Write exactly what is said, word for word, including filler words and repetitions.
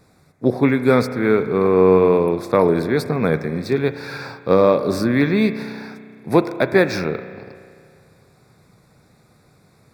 о хулиганстве э, стало известно на этой неделе, э, завели, вот опять же,